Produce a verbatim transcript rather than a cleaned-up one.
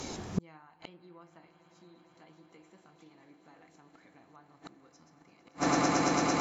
Yeah, and it was like he like he texted something and I replied like some crap like one or two words or something like that.